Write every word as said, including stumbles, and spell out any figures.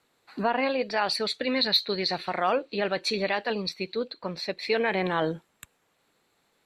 Va realitzar els seus primers estudis a Ferrol i el batxillerat a l'Institut Concepción Arenal.